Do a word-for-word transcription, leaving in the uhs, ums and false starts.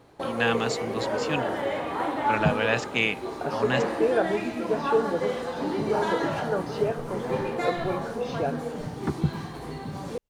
y nada más son dos misiones. Pero la verdad es que aún as Accepter la mobilisation des ressources humaines et financières constitue un point crucial.